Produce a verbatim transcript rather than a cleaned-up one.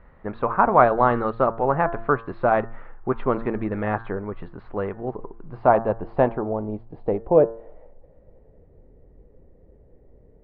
And so how do I align those up? Well, I have to first decide which one's going to be the master and which is the slave. We'll decide that the center one needs to stay put,